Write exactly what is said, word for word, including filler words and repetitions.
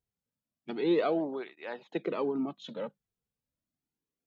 طب ايه اول يعني تفتكر اول ماتش جربت